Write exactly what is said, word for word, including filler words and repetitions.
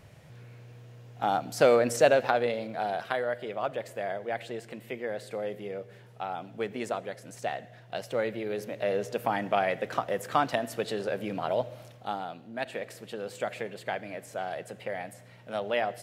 Um, so instead of having a hierarchy of objects there, we actually just configure a story view um, with these objects instead. A story view is, is defined by the co its contents, which is a view model, um, metrics, which is a structure describing its, uh, its appearance, and the layouts